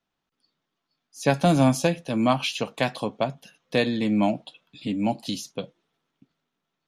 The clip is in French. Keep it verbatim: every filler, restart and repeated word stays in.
Certains insectes marchent sur quatre pattes tels les mantes, les mantispes.